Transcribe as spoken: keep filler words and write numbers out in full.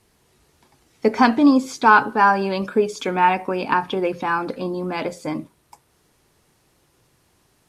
The company's stock value increased dramatically after they found a new medicine.